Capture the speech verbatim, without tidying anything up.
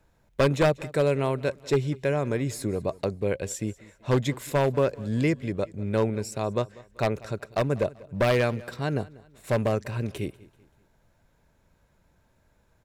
ꯄꯟꯖꯥꯕꯀꯤ ꯀꯂꯅꯥꯎꯔꯗ ꯆꯍꯤ ꯇꯔꯥꯃꯔꯤ ꯁꯨꯔꯕ ꯑꯛꯕꯔ ꯑꯁꯤ ꯍꯧꯖꯤꯛ ꯐꯥꯎꯕ ꯂꯦꯞꯂꯤꯕ ꯅꯧꯅ ꯁꯥꯕ ꯀꯥꯡꯊꯛ ꯑꯃꯗ ꯕꯥꯏꯔꯝ ꯈꯥꯟꯅ ꯐꯝꯕꯥꯜ ꯀꯥꯍꯟꯈꯤ꯫